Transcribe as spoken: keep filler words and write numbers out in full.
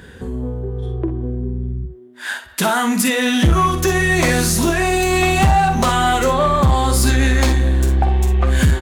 Там, где лютые злые